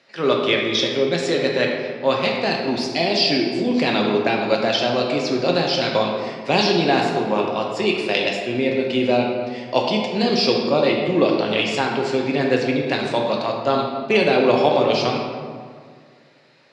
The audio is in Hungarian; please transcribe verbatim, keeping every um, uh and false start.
Ezekről a kérdésekről beszélgetek a Hektár Plusz első vulkánagró támogatásával készült adásában Vázsonyi Lászlóval, a cég fejlesztő mérnökével, akit nem sokkal egy gyulladtanyai szántóföldi rendezvény után fakadhattam, például a hamarosan